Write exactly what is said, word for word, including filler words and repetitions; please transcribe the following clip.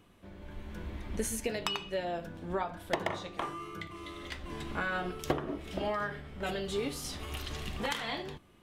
This is gonna be the rub for the chicken. Um, more lemon juice. Then